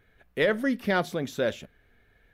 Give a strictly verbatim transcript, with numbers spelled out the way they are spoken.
Every counseling session